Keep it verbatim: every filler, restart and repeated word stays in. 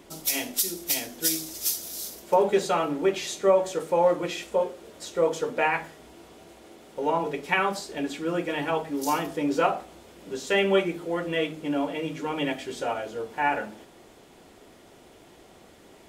and two, and three. Focus on which strokes are forward, which strokes are back, along with the counts, and it's really going to help you line things up the same way you coordinate, you know, any drumming exercise or pattern.